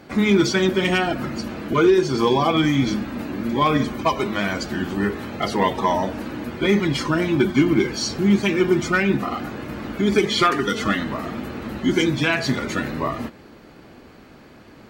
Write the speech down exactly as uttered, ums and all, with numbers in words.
I mean, the same thing happens. What it is is a lot of these, a lot of these puppet masters, that's what I'll call them, they've been trained to do this. Who do you think they've been trained by? Who do you think Sharkey got trained by? Who do you think Jackson got trained by?